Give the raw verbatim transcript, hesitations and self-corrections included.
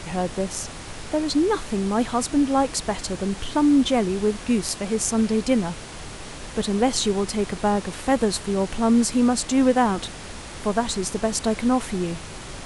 heard this. There is nothing my husband likes better than plum jelly with goose for his Sunday dinner. But unless you will take a bag of feathers for your plums, he must do without, for that is the best I can offer you.